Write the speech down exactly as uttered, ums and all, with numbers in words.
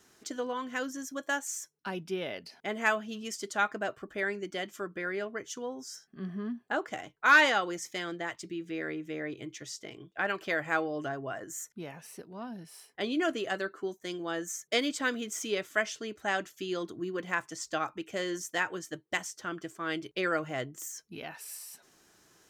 to the Longhouses with us? I did. And how he used to talk about preparing the dead for burial rituals? Mm-hmm. Okay. I always found that to be very, very interesting. I don't care how old I was. Yes, it was. And you know, the other cool thing was, anytime he'd see a freshly plowed field, we would have to stop because that was the best time to find arrowheads. Yes.